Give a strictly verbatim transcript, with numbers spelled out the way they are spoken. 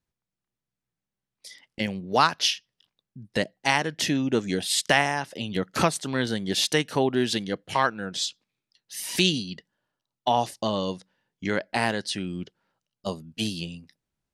and watch the attitude of your staff and your customers and your stakeholders and your partners feed off of your attitude of being